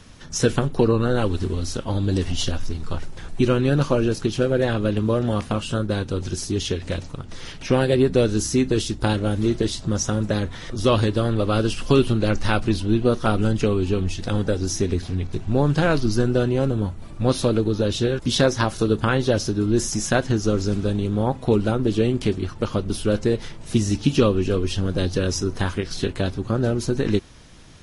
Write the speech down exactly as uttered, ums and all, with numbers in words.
صرفا کرونا نبوده واسه عامل پیشرفت این کار. ایرانیان خارج از کشور برای اولین بار موفق شدن در دادرسی شرکت کنن. شما اگر یه دادرسی داشتید، پرونده‌ای داشتید مثلا در زاهدان و بعدش خودتون در تبریز بودید، باید قبلا جابجا میشید، اما دادرسی الکترونیک دید. مهمتر از اون زندانیان ما ما سال گذشته بیش از هفتاد و پنج درصد حدود سیصد هزار زندانی ما کلاً به جای اینکه بخواد به صورت فیزیکی جابجا بشه و در جلسات تحقیق شرکت بکنن، در صورت